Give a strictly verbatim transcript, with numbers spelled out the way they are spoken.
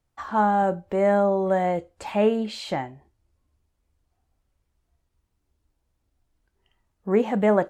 Habilitation. Rehabilitation.